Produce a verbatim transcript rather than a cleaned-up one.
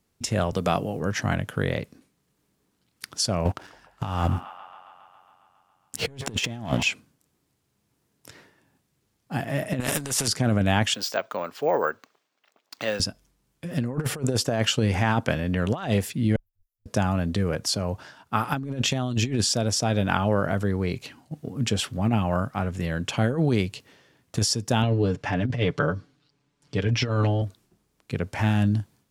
detailed about what we're trying to create. So um, here's the challenge. I, and this is kind of an action step going forward, is in order for this to actually happen in your life, you have to sit down and do it. So uh, I'm going to challenge you to set aside an hour every week, just one hour out of the entire week, to sit down with pen and paper, get a journal, get a pen,